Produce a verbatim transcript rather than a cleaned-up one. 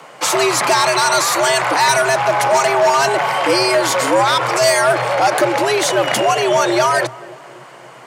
He's got it on a slant pattern at the twenty-one. He is dropped there. A completion of twenty-one yards.